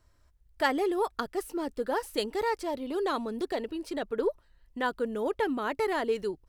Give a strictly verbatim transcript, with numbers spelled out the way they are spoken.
కలలో అకస్మాత్తుగా శంకరాచార్యులు నా ముందు కనిపించినప్పుడు నాకు నోట మాట రాలేదు.